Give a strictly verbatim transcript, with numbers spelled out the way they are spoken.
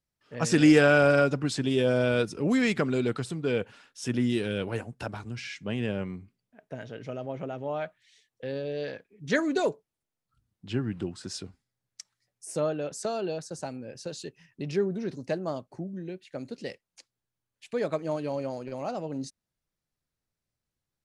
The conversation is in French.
Ah, c'est les. Euh, c'est les euh, oui, oui, comme le, le costume de. C'est les. Euh, voyons, tabarnouche. Ben, euh... Attends, je, je vais l'avoir, je vais l'avoir. Euh, Gerudo. Gerudo, c'est ça. Ça, là, ça, là, ça, ça me. Ça, les Gerudo, je les trouve tellement cool, là. Puis comme toutes les. Je sais pas, ils ont, ils ont, ils ont, ils ont l'air d'avoir une histoire.